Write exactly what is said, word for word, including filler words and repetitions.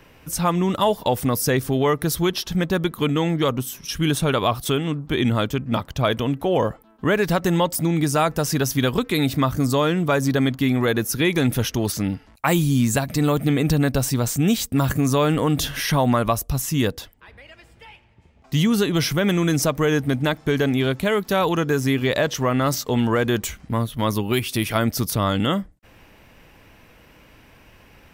haben nun auch auf Not Safe for Work geswitcht mit der Begründung, ja, das Spiel ist halt ab achtzehn und beinhaltet Nacktheit und Gore. Reddit hat den Mods nun gesagt, dass sie das wieder rückgängig machen sollen, weil sie damit gegen Reddits Regeln verstoßen. Ei, sagt den Leuten im Internet, dass sie was nicht machen sollen und schau mal, was passiert. Die User überschwemmen nun den Subreddit mit Nacktbildern ihrer Charakter oder der Serie Edge Runners, um Reddit mal so richtig heimzuzahlen, ne?